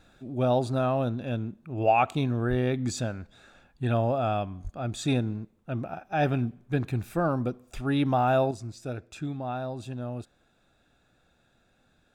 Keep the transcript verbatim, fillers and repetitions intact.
wells now and, and walking rigs. And, you know, um, I'm seeing, I'm, I haven't been confirmed, but three miles instead of two miles, you know.